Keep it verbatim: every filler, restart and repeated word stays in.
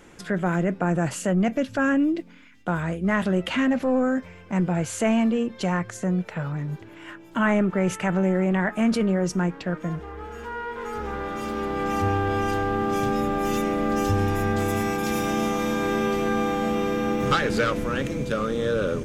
It's provided by the Snippet Fund, by Natalie Canavore, and by Sandy Jackson Cohen. I am Grace Cavalieri, and our engineer is Mike Turpin. Hi, it's Al Franken telling you to